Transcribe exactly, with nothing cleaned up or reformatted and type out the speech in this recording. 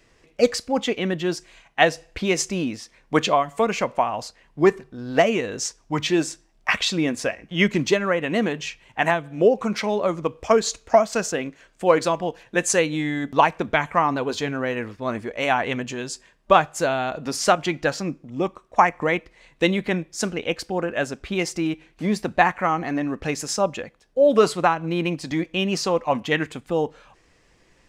Export your images as P S Ds, which are Photoshop files, with layers, which is actually insane. You can generate an image and have more control over the post-processing. For example, let's say you like the background that was generated with one of your A I images, but uh, the subject doesn't look quite great, then you can simply export it as a P S D, use the background, and then replace the subject. All this without needing to do any sort of generative fill